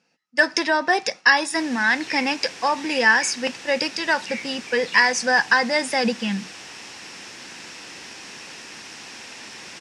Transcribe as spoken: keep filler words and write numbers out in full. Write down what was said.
Doctor Robert Eisenman connected Oblias with Protector of the People, as were other Zaddikim.